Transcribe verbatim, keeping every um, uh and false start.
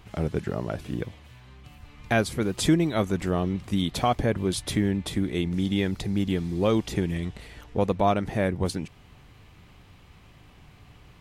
out of the drum, I feel. As for the tuning of the drum, the top head was tuned to a medium to medium low tuning, while the bottom head wasn't